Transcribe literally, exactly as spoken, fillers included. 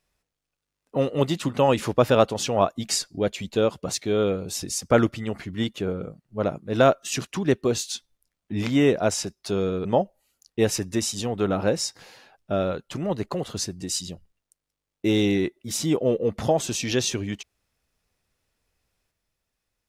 On, on dit tout le temps, il faut pas faire attention à X ou à Twitter parce que c'est, c'est pas l'opinion publique, euh, voilà. Mais là, sur tous les posts liés à cet événement et à cette décision de l'A R E S, euh, tout le monde est contre cette décision. Et ici, on, on prend ce sujet sur YouTube.